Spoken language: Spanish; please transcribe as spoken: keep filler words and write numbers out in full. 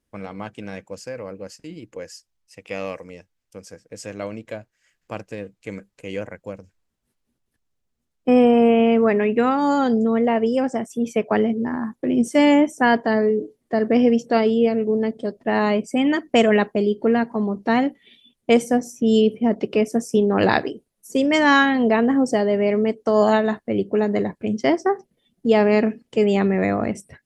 con la máquina de coser o algo así y pues se queda dormida. Entonces, esa es la única parte que, me- que yo recuerdo. Eh, bueno, yo no la vi, o sea, sí sé cuál es la princesa, tal, tal vez he visto ahí alguna que otra escena, pero la película como tal, esa sí, fíjate que esa sí no la vi. Sí me dan ganas, o sea, de verme todas las películas de las princesas y a ver qué día me veo esta.